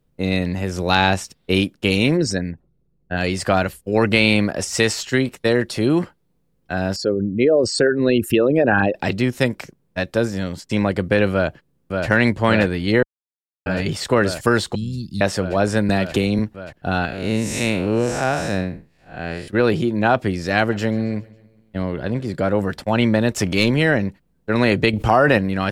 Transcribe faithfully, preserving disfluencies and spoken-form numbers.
in his last eight games, and uh, he's got a four-game assist streak there too. Uh, so Neil is certainly feeling it. I, I do think that does you know seem like a bit of a, a turning point but, of the year. Uh, he scored his first goal. Yes, it was in that game. Uh, he's really heating up. He's averaging, you know, I think he's got over twenty minutes a game here, and certainly a big part. And you know,